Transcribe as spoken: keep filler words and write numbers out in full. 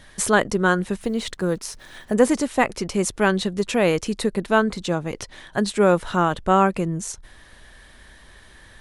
slight demand for finished goods, and as it affected his branch of the trade he took advantage of it and drove hard bargains.